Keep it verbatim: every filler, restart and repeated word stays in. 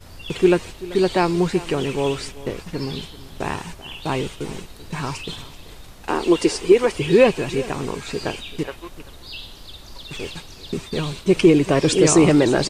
Mutta kyllä, kyllä tämä musiikki on niinku ollut semmoinen pää, pääjuttu tähän asti. Äh, Mutta siis hirveästi hyötyä siitä on ollut siitä. siitä, siitä. Joo, ja kielitaidosta Joo. siihen mennään.